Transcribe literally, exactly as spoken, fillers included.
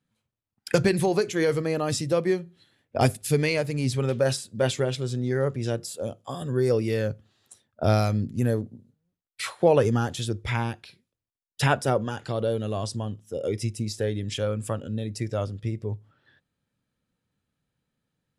A pinfall victory over me in I C W. I, for me, I think he's one of the best best wrestlers in Europe. He's had an unreal year. Um, you know, quality matches with Pac. Tapped out Matt Cardona last month at O T T Stadium show in front of nearly two thousand people.